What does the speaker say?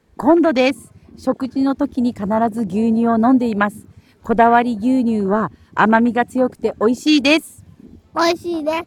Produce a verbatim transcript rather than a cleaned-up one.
今度です。食事の時に必ず牛乳を飲んでいます。こだわり牛乳は甘みが強くて美味しいです。美味しいです。